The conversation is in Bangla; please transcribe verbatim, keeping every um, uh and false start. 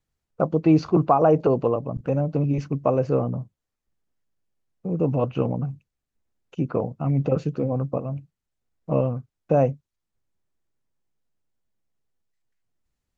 তারপর তো স্কুল পালাইতো পোলাপান, তাই না? তুমি কি স্কুল পালাইছো জানো? তুমি তো ভদ্র মনে হয়। কি কও, আমি তো আছি, তুমি মনে পালাম। ও, তাই?